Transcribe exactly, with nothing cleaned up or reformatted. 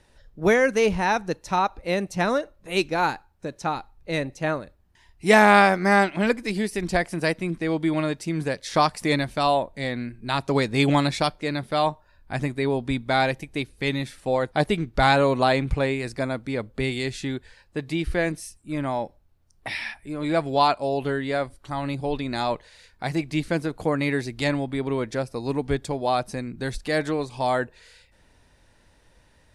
Where they have the top end talent, they got the top end talent. Yeah, man. When I look at the Houston Texans, I think they will be one of the teams that shocks the N F L in not the way they want to shock the N F L. I think they will be bad. I think they finish fourth. I think battle line play is going to be a big issue. The defense, you know, you know, you have Watt older, you have Clowney holding out. I think defensive coordinators, again, will be able to adjust a little bit to Watson. Their schedule is hard.